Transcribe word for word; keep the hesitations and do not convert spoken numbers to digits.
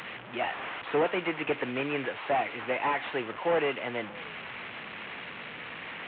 Yes. So what they did to get the Minions effect is they actually recorded and then